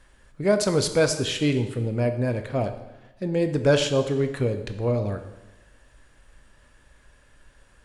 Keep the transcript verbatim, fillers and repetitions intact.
We got some asbestos sheeting from the magnetic hut and made the best shelter we could to boil our